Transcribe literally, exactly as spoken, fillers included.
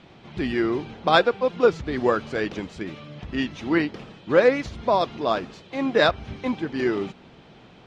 To you by the Publicity Works Agency. Each week, Ray spotlights in-depth interviews